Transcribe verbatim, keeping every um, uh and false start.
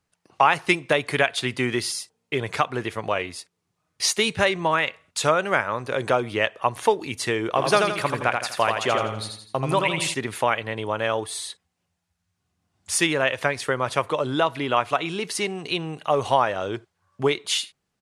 I think they could actually do this in a couple of different ways. Stipe might turn around and go, yep, I'm forty-two. I was, I was only coming, coming back, back to fight Jones. Jones. I'm, I'm not, not interested in fighting anyone else. See you later. Thanks very much. I've got a lovely life. Like, he lives in, in Ohio, which